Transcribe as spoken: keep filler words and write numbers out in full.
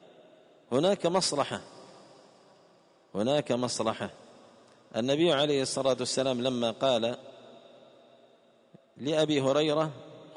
هناك مصلحة هناك مصلحة النبي عليه الصلاة والسلام لما قال لأبي هريرة